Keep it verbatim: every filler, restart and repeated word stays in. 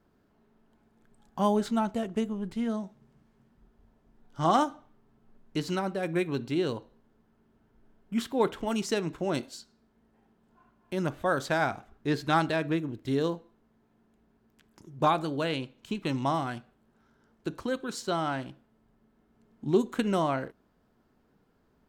Oh, it's not that big of a deal. Huh? It's not that big of a deal. You scored twenty-seven points in the first half. It's not that big of a deal. By the way, keep in mind, the Clippers signed Luke Kennard